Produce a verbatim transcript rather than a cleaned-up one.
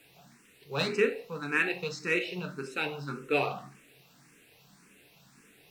waited for the manifestation of the sons of God.